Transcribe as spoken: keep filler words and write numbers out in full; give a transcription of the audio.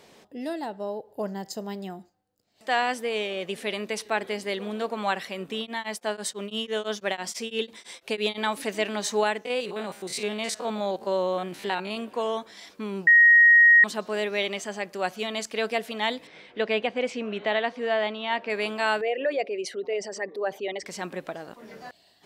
Lola Bou o Nacho Mañó. De diferentes partes del mundo como Argentina, Estados Unidos, Brasil, que vienen a ofrecernos su arte y bueno, fusiones como con flamenco, vamos a poder ver en esas actuaciones. Creo que al final lo que hay que hacer es invitar a la ciudadanía a que venga a verlo y a que disfrute de esas actuaciones que se han preparado.